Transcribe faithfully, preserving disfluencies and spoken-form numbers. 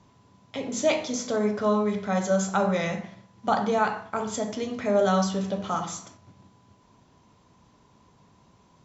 exact historical reprisals are rare but there are unsettling parallels with the past